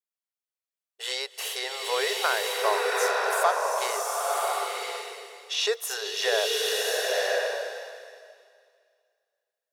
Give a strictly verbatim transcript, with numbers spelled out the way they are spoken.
以天为乃當之法言，識之曰